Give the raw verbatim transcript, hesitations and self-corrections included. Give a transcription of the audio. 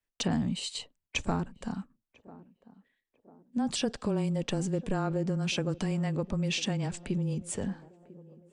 Część czwarta. Nadszedł kolejny czas wyprawy do naszego tajnego pomieszczenia w piwnicy.